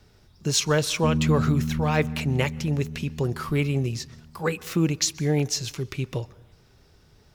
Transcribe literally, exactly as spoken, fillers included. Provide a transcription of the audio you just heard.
This restaurateur who thrived connecting with people and creating these great food experiences for people.